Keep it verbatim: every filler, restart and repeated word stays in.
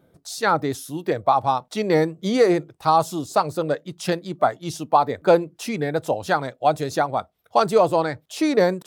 下跌 十点八趴， 今年一月它是上升了一千一百一十八点，跟去年的走向呢完全相反。换句话说呢，去年